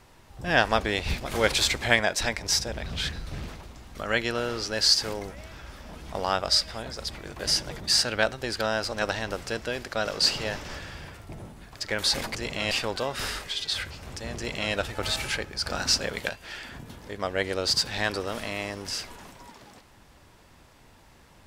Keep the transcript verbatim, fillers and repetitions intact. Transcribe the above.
Yeah, might be, might be worth just repairing that tank instead, actually. My regulars, they're still alive, I suppose. That's probably the best thing that can be said about them. These guys, on the other hand, are dead though. The guy that was here to get himself and killed off, which is just freaking dandy. And I think I'll just retreat these guys. There we go. Leave my regulars to handle them, and